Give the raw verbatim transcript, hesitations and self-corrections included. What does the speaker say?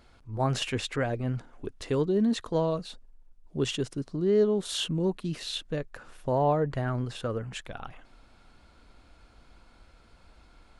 monstrous dragon with Tilda in his claws was just a little smoky speck far down the southern sky.